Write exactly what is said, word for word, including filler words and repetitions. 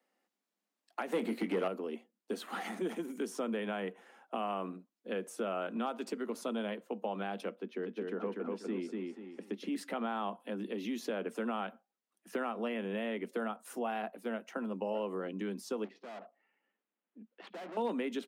I think it could get ugly this this Sunday night. Um, it's uh, not the typical Sunday night football matchup that you're that you're, that you're hoping to see. If the Chiefs come out, as, as you said, if they're not if they're not laying an egg, if they're not flat, if they're not turning the ball over and doing silly stuff, Spagnuolo may just